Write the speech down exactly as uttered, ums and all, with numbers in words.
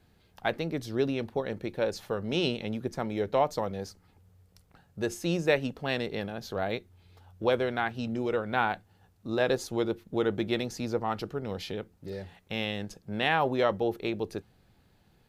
I think it's really important because for me, and you could tell me your thoughts on this, the seeds that he planted in us, right, whether or not he knew it or not, led us with the, with the beginning seeds of entrepreneurship. Yeah. And now we are both able to